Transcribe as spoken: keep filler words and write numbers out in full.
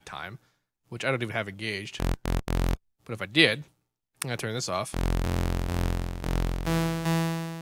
time, which I don't even have engaged. But if I did, I'm going to turn this off.